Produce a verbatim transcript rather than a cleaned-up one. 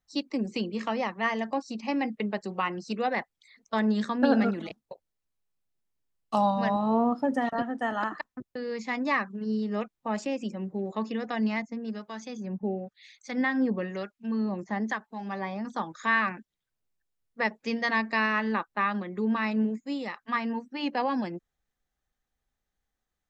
คิดถึงสิ่งที่เขาอยากได้ แล้วก็คิดให้มันเป็นปัจจุบัน คิดว่าแบบตอนนี้เขาเอมีมันอยู่แล้อ ว ๆ อ๋อ เหมือน เข้าใจแล้ว เข้าใจแล้ว คือฉันอยากมีรถ Porsche สีชมพู เขาคิดว่าตอนเนี้ยฉันมีรถ Porsche สีชมพู ฉันนั่งอยู่บนรถ มือของฉันจับพวงมาลัยทั้ง สอง ข้าง แบบจินตนาการหลับตาเหมือนดู Mind Movie อะ Mind Movie แปลว่าเหมือน